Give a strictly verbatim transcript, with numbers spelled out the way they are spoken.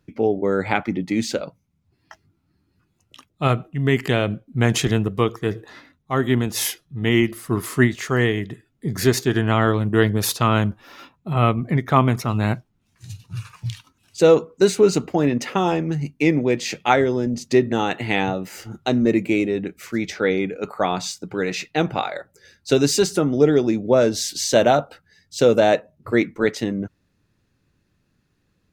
people were happy to do so. Uh, you make a mention in the book that arguments made for free trade existed in Ireland during this time. Um, any comments on that? So this was a point in time in which Ireland did not have unmitigated free trade across the British Empire. So the system literally was set up so that Great Britain